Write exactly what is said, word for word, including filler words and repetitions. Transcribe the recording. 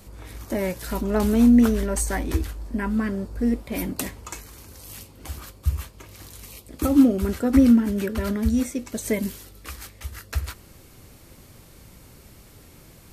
แต่ของเราไม่มีเราใส่น้ำมันพืชแทนจ้ะเพราะหมูมันก็มีมันอยู่แล้วเนาะยี่สิบเปอร์เซ็นต์